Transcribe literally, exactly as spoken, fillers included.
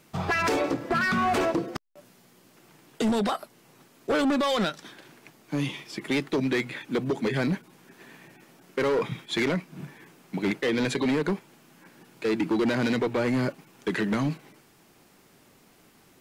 Ay mo ba? Walang may bawa na. Ay, sekreto umdaig. Labok may hana. Pero, sige lang. Maglikay na lang sa kuniya ko. Kaya di ko ganahan na ng babae nga nagkagnahon.